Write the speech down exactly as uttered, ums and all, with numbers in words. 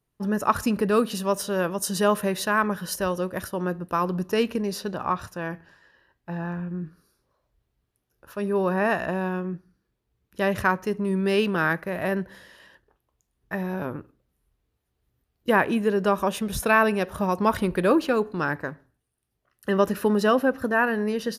met achttien cadeautjes wat ze, wat ze zelf heeft samengesteld. Ook echt wel met bepaalde betekenissen erachter. Um, van joh, hè, um, jij gaat dit nu meemaken. En um, ja, iedere dag als je een bestraling hebt gehad, mag je een cadeautje openmaken. En wat ik voor mezelf heb gedaan, en in eerste